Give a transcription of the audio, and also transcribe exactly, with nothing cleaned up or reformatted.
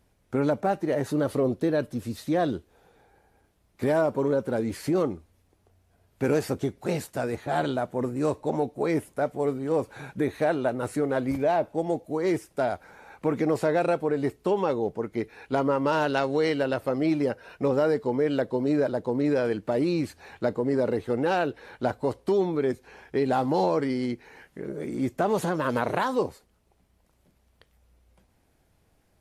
Pero la patria es una frontera artificial, creada por una tradición. Pero eso que cuesta dejarla, por Dios, cómo cuesta, por Dios, dejar la nacionalidad, cómo cuesta, porque nos agarra por el estómago, porque la mamá, la abuela, la familia nos da de comer la comida, la comida del país, la comida regional, las costumbres, el amor, y, y estamos amarrados.